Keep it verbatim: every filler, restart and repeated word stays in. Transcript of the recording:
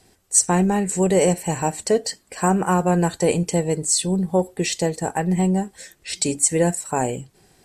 Zweimal wurde er verhaftet, kam aber nach der Intervention hochgestellter Anhänger stets wieder frei.